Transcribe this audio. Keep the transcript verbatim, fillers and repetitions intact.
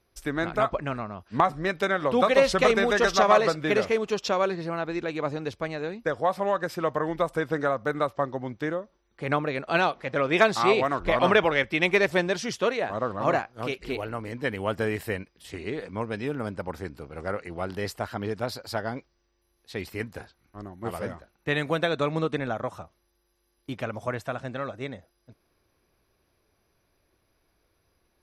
vestimenta, no, no, no, no. Más mienten en los ¿Tú datos. Crees que, hay muchos que chavales, ¿Crees que hay muchos chavales que se van a pedir la equipación de España de hoy? ¿Te juegas algo a que si lo preguntas te dicen que las vendas pan como un tiro? Que no, hombre, que no. Ah, no, que te lo digan sí. Ah, bueno, claro. que, hombre, porque tienen que defender su historia. Claro, claro. Ahora, no, que, que... Igual no mienten, igual te dicen, sí, hemos vendido el noventa por ciento, pero claro, igual de estas camisetas sacan seiscientas. Bueno, muy fea. Ten en cuenta que todo el mundo tiene la roja y que a lo mejor esta la gente no la tiene.